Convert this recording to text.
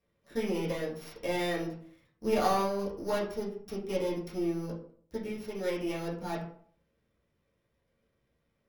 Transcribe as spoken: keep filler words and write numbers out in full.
creative, and we all wanted to get into producing radio and pod